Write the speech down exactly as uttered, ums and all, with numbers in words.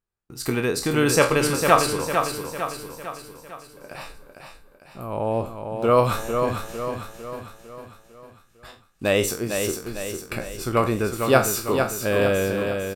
Skulle, det, skulle du se på det som ett fiasko då? Ja, bra, bra, bra, bra. Nej, så, nej, så, nej, så, så, såklart inte ett fiasko.